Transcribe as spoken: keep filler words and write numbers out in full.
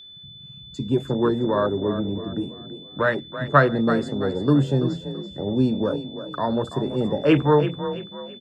to get from where you are to where you need to be, right? You probably made some resolutions, and we, what, almost to the end of April.